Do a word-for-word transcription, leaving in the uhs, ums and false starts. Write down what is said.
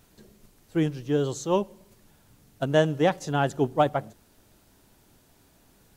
three hundred years or so, and then the actinides go right back.